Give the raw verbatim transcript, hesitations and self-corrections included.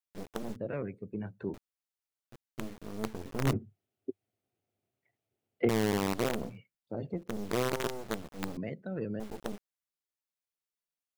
Comentar a ver qué opinas tú. Eh, bueno, sabes que tengo bueno, una meta, obviamente,